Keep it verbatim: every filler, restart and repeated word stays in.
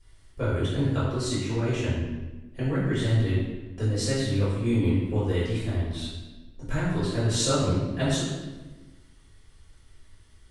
both and helpless situation, and represented the necessity of union for their defense. The pamphlets had a southern and